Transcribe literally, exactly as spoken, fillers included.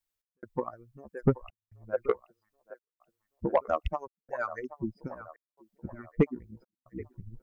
Therefore, I was not there. Therefore, I was not there. But what thou tellest now makes me so, that there are figurings,